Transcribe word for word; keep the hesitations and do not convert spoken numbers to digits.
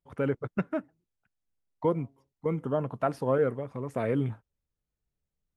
مختلفة. كنت كنت بقى، انا كنت عيل صغير بقى خلاص عيلنا.